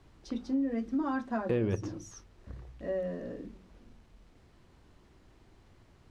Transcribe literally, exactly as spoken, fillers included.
Çiftçinin üretimi artar diyorsunuz. Evet. Ee,